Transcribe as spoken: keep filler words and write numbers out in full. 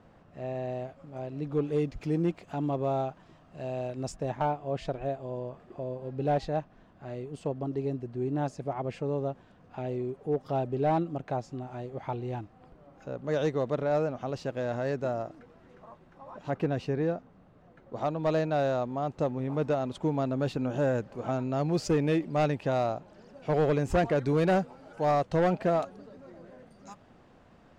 legal aid clinic amaba nasteexa oo sharci oo oo bilaash ah ay u soo bandhigeen dadweynaha sifa cabashadooda ay u qaabilaan markaasna ay u xaliyaan. magacayga waa Barre Aadan, waxaan la shaqeeyaa hay'adda Xakina Sharia. waxaan u maleynayaa maanta muhiimadda aan isku imaana meeshan waxay ahayd waxaan naamuusaynay maalinka xuquuqul insaanka dadweynaha waa tobanka